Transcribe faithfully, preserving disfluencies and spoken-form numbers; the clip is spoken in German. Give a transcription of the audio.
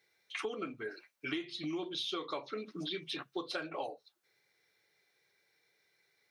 schonen will, lädt sie nur bis ca. fünfundsiebzig Prozent auf.